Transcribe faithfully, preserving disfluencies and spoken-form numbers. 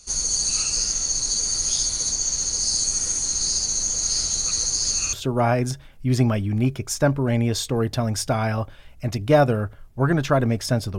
Rides using my unique extemporaneous storytelling style, and together we're going to try to make sense of the